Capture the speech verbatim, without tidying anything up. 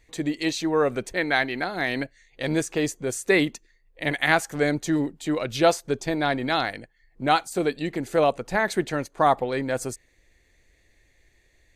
to the issuer of the ten ninety-nine, in this case the state, and ask them to, to adjust the ten ninety-nine, not so that you can fill out the tax returns properly necessarily.